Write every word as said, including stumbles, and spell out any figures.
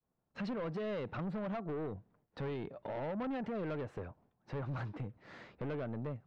사실 어제 방송을 하고 저희 어머니한테 연락이 왔어요. 저희 엄마한테 연락이 왔는데